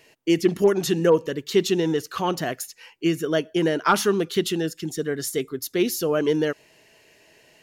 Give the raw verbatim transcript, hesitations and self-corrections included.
it's important to note that a kitchen in this context is like in an ashram, a kitchen is considered a sacred space. So I'm in there